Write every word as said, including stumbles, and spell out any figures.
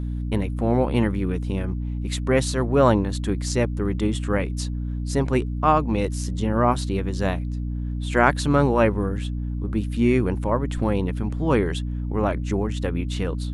in a formal interview with him, express their willingness to accept the reduced rates simply augments the generosity of his act. Strikes among laborers would be few and far between if employers were like George W. Childs.